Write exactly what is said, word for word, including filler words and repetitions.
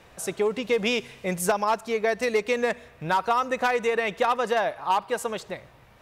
Security के भी इंतजामात किए गए थे लेकिन नाकाम दिखाई दे रहे हैं, क्या वजह है, आप क्या समझते हैं?